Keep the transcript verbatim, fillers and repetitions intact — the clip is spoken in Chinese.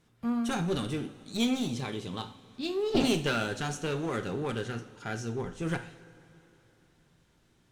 嗯，这还不懂，就是音译一下就行了。音译 need just word word just has word 就是